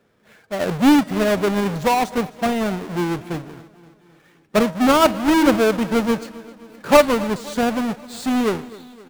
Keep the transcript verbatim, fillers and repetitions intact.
uh, detailed than an exhaustive plan we would figure. But it's not readable because it's covered with seven seals.